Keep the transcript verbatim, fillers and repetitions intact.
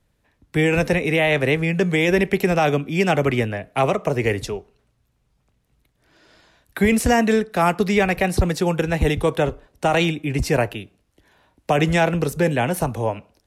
പീഡനത്തിന് ഇരയായവരെ വീണ്ടും വേദനിപ്പിക്കുന്നതാകും ഈ നടപടിയെന്ന് അവർ പ്രതികരിച്ചു. ക്വീൻസ്ലാൻഡിൽ കാട്ടുതീ അണയ്ക്കാൻ ശ്രമിച്ചുകൊണ്ടിരുന്ന ഹെലികോപ്റ്റർ തറയിൽ ഇടിച്ചിറക്കി. പടിഞ്ഞാറൻ ബ്രിസ്ബനിലാണ് സംഭവം.